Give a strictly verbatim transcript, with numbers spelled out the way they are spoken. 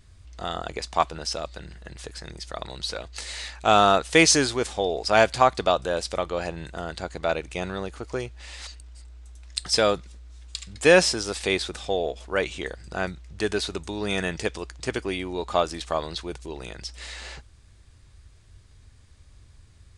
Uh, I guess popping this up and, and fixing these problems. So uh, faces with holes. I have talked about this, but I'll go ahead and uh, talk about it again really quickly. So this is a face with hole right here. I did this with a Boolean, and typically, typically you will cause these problems with Booleans.